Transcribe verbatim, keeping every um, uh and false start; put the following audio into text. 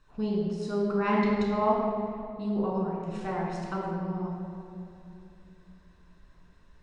Queen so grand and tall, you are the fairest of them all.